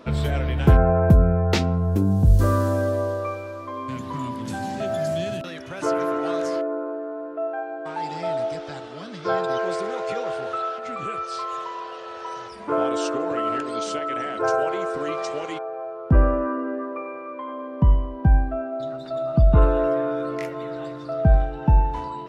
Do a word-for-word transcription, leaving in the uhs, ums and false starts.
Saturday night. Really impressive if it was. Right in and get that one hand. It was the real killer for him. one hundred hits. A lot of scoring here in the second half. twenty-three twenty.